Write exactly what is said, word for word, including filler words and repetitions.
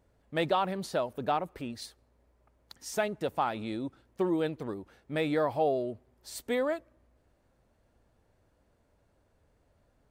May God himself, the God of peace, sanctify you through and through. May your whole spirit,